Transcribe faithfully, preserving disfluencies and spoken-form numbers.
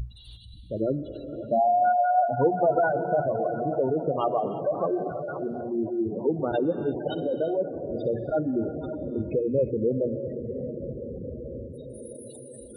تمام؟ فهم بقى اتفقوا امريكا وروسيا مع بعض اتفقوا ان هم هيحموا الكلام دوت مش هيخلوا الكائنات اللي هم